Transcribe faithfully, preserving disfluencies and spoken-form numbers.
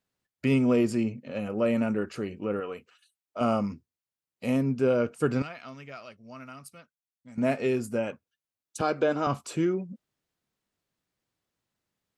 being lazy, uh, laying under a tree, literally. Um, and uh, for tonight, I only got like one announcement, and that is that Todd Benhoff two